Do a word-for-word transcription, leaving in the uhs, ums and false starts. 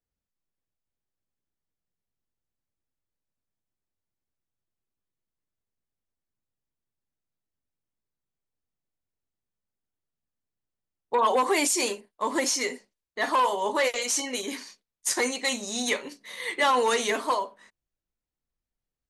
我我会信，我会信，然后我会心里存一个疑影，让我以后